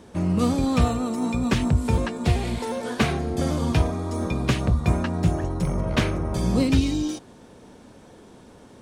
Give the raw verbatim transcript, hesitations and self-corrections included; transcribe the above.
When you